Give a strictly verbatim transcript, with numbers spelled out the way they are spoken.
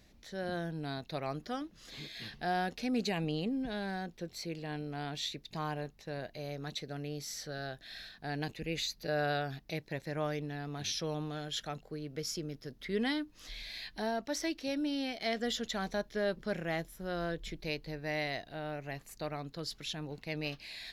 në Toronto. Uh, kemi Gjamin, uh, të cilën uh, shqiptarët e Maqedonisë uh, natyrisht uh, e preferojnë më shumë shkanku i besimit të tyne. Uh, pastaj kemi edhe shoqatat për rreth uh, qyteteve uh, rreth Torontos, për shembull kemi